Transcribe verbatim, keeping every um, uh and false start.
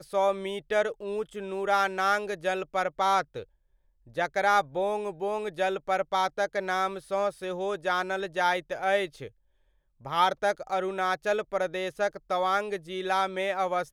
सए मीटर ऊँच नुरानांग जलप्रपात, जकरा बोंग बोंग जलप्रपातक नामसँ सेहो जानल जाइत अछि, भारतक अरुणाचल प्रदेशक तवांग जिलामे अवस्थित अछि।